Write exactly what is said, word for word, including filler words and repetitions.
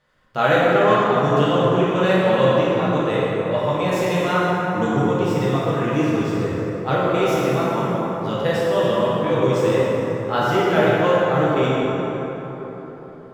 তাৰে ভিতৰত আমোদজনক বুলি ক'লে অলপ দিন আগতে অসমীয়া চিনেমা ৰঘুপতি চিনেমাখন ৰিলিজ হৈছিলে আৰু সেই চিনেমাখন যথেষ্ট জনপ্ৰিয় হৈছে আজিৰ তাৰিখত আৰু সেইটো